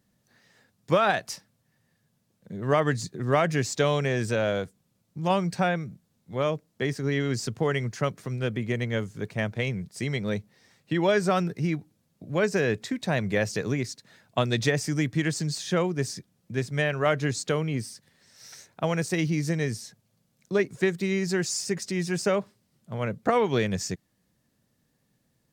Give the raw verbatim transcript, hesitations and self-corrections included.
But Robert Roger Stone is a long time, well, basically he was supporting Trump from the beginning of the campaign, seemingly. He was on he was a two-time guest, at least, on the Jesse Lee Peterson show. This this man, Roger Stone, he's, I want to say he's in his late fifties or sixties or so. I want to, probably in his sixties.